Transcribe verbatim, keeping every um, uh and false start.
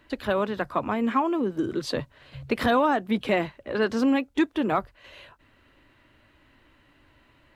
så kræver det, at der kommer en havneudvidelse. Det kræver, at vi kan... Altså, der er simpelthen ikke dybde nok.